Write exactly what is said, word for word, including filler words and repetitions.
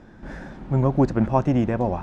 มึงว่ากูจะเป็นพ่อที่ดีได้ป่าววะ